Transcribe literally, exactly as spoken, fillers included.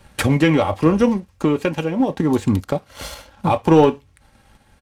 경쟁력 앞으로는 좀 그 센터장님은 어떻게 보십니까? 음. 앞으로